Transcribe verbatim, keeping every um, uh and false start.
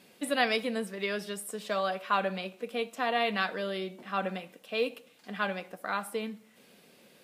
The reason I'm making this video is just to show like how to make the cake tie-dye, not really how to make the cake and how to make the frosting.